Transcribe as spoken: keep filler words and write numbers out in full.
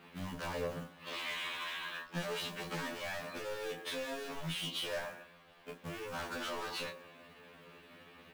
dają jakieś pytanie, czy musicie angażować się